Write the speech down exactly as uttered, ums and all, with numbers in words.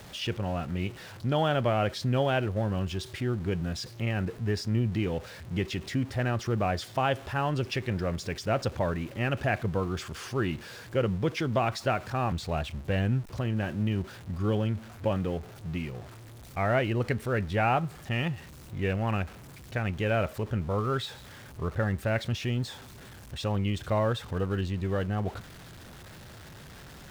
shipping all that meat. No antibiotics, no added hormones, just pure goodness. And this new deal gets you two ten ounce ribeyes, five pounds of chicken drumsticks, that's a party, and a pack of burgers for free. Go to butcherbox.com slash Ben. Claim that new grilling bundle deal. All right, you looking for a job? Huh? You want to kind of get out of flipping burgers, or repairing fax machines, or selling used cars, whatever it is you do right now? We'll